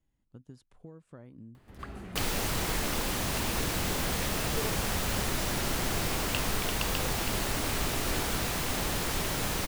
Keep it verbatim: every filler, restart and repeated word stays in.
But this poor frightened...